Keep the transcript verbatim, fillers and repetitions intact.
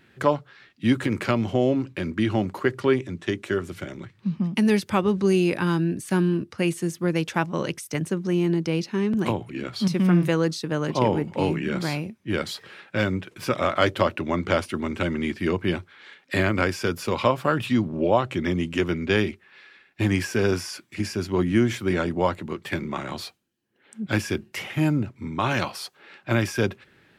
you can come home and be home quickly and take care of the family. Mm-hmm. And there's probably um, some places where they travel extensively in a daytime, like oh, yes. to, mm-hmm. from village to village. Oh, it would be, oh, yes. Right. Yes. And so I talked to one pastor one time in Ethiopia, and I said, so how far do you walk in any given day? And he says, he says, well, usually I walk about ten miles. I said, ten miles? And I said,